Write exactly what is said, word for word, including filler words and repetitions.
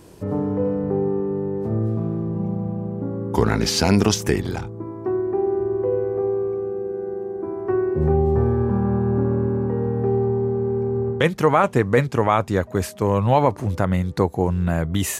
Con Alessandro Stella. Bentrovate e bentrovati a questo nuovo appuntamento con Bis